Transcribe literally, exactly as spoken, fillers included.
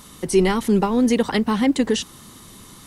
Als Sie nerven, bauen Sie doch ein paar heimtückische...